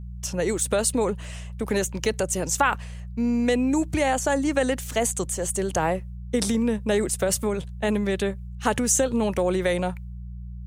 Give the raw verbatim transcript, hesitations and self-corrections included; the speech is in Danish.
så naivt spørgsmål. Du kan næsten gætte dig til hans svar. Men nu bliver jeg så alligevel lidt fristet til at stille dig et lignende naivt spørgsmål, Anne-Mette. Har du selv nogle dårlige vaner?